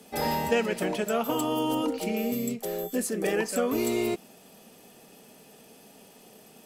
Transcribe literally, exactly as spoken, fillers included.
Then return to the home key. Listen, man, it's so easy.